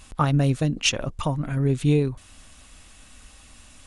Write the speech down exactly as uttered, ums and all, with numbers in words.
I may venture upon a review.